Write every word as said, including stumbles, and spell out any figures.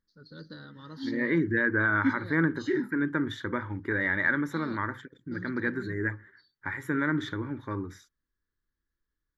مسلسلات ما اعرفش. هي ايه ده ده حرفيا انت تحس ان انت مش شبههم كده، يعني انا مثلا ما اه اعرفش أعيش في مكان بالظبط بجد كده. زي ده. هحس ان انا مش شبههم خالص.